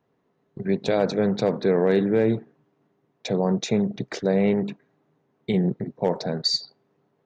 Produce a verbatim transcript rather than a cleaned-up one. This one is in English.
With the advent of the railway, Tewantin declined in importance.